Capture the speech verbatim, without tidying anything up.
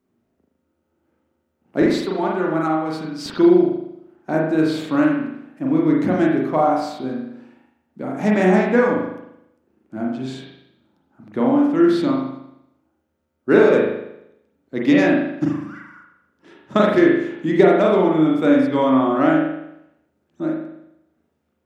I used to wonder when I was in school, I had this friend, and we would come into class and be like, hey man, how you doing? And I'm just, I'm going through some. Really? Again? Okay, you got another one of them things going on, right? Like,